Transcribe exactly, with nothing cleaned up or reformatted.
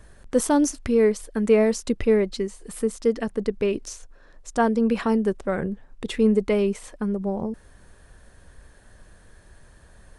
The sons of peers and the heirs to peerages assisted at the debates, standing behind the throne, between the dais and the wall.